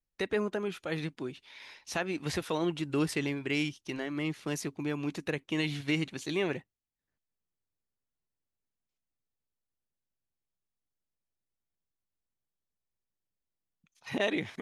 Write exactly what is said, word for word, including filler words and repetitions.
Até perguntar meus pais depois. Sabe, você falando de doce, eu lembrei que na minha infância eu comia muito traquinas verde, você lembra? Sério?